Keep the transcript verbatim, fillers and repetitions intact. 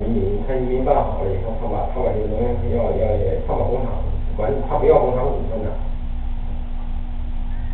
你他移民办好了以后，他把他把这个能源要要他把工厂完，他不要工厂股份的。